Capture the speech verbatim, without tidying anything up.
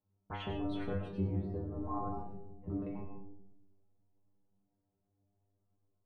was first used in the modern Italy.